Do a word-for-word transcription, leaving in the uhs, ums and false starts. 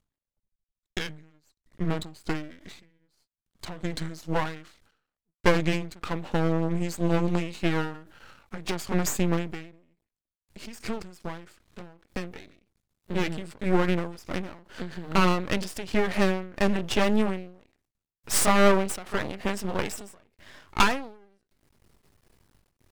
in his mental state. He's talking to his wife, begging to come home. He's lonely here. I just want to see my baby. He's killed his wife, dog, and baby. Mm-hmm. Like, you've, you already know this by now. Mm-hmm. Um, and just to hear him and the genuine like, sorrow and suffering in his voice is like, I